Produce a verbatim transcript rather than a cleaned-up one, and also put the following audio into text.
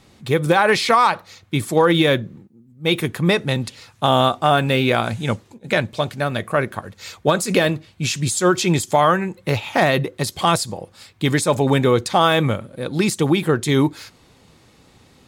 give that a shot before you make a commitment uh, on a, uh, you know, again, plunking down that credit card. Once again, you should be searching as far ahead as possible. Give yourself a window of time, uh, at least a week or two.